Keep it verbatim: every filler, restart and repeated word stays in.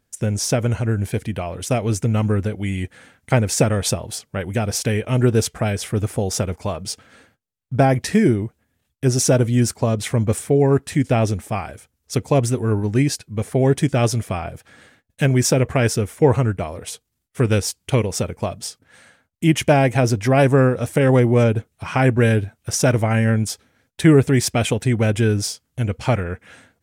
than seven hundred fifty dollars. That was the number that we kind of set ourselves, right? We got to stay under this price for the full set of clubs. Bag two is a set of used clubs from before two thousand five. So clubs that were released before two thousand five. And we set a price of four hundred dollars for this total set of clubs. Each bag has a driver, a fairway wood, a hybrid, a set of irons, two or three specialty wedges, and a putter.